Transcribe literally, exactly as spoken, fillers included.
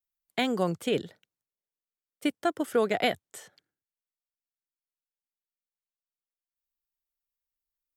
En gång till. Titta på fråga ett.